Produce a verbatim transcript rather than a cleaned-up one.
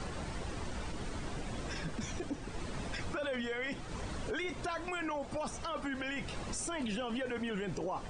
Tenez bien, oui. L'I T A C mené au poste en public cinq janvier deux mille vingt-trois.